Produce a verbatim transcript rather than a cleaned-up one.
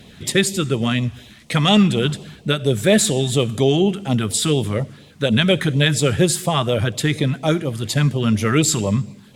tasted the wine, commanded that the vessels of gold and of silver that Nebuchadnezzar his father had taken out of the temple in Jerusalem